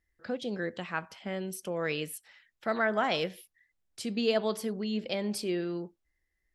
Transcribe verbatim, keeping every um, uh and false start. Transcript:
coaching group to have ten stories from our life to be able to weave into